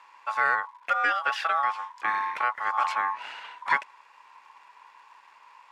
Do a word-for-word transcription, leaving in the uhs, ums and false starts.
그래서 끝내기가 싫은 거죠. 음, 다 그런 것처럼.